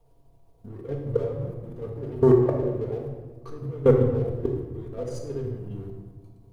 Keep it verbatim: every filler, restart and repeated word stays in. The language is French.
Le N-ban est un cours d'eau abondant, très peu alimenté et assez régulier.